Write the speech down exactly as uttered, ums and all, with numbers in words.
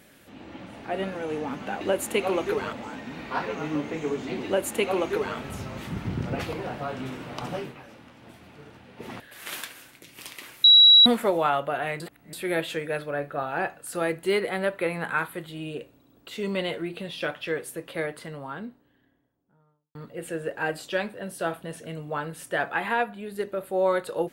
I didn't really want that. Let's take a look around. I didn't even think it was you. Let's take a look around. When I came in, I thought you. I thought you. Home for a while, but I just figured I'd show you guys what I got. So I did end up getting the ApHogee two minute Reconstructure. It's the keratin one. Um, it says it adds strength and softness in one step. I have used it before. It's